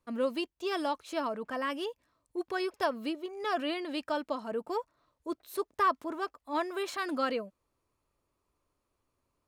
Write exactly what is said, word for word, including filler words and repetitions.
हाम्रो वित्तीय लक्ष्यहरूका लागि उपयुक्त विभिन्न ऋण विकल्पहरूको उत्सुकतापूर्वक अन्वेषण गऱ्यौँ।